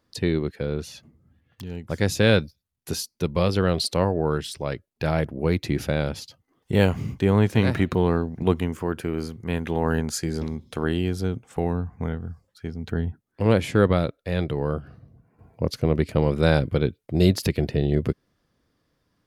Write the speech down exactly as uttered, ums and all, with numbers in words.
too, because Yikes. like I said, the the buzz around Star Wars like died way too fast. Yeah, the only thing eh. people are looking forward to is Mandalorian season three. Is it four? Whatever, season three. I'm not sure about Andor. What's going to become of that? But it needs to continue. But